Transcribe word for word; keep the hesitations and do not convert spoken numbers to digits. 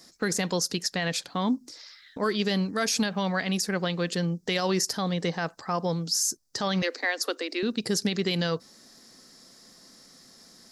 for example, speak Spanish at home or even Russian at home or any sort of language. And they always tell me they have problems telling their parents what they do because maybe they know